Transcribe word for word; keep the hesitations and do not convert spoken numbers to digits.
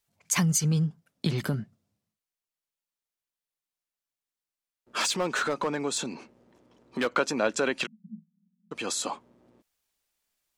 장지민 읽음. 하지만 그가 꺼낸 것은 몇 가지 날짜를 기록이었어.